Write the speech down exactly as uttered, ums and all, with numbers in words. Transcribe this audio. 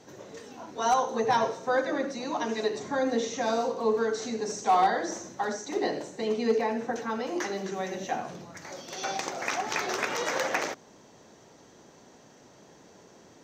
Well, without further ado, I'm going to turn the show over to the stars, our students. Thank you again for coming, and enjoy the show.